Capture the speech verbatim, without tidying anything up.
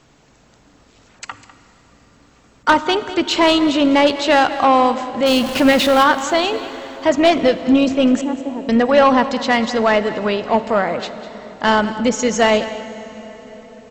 I think the changing nature of the commercial art scene has meant that new things have to happen, that we all have to change the way that we operate. Um, this is a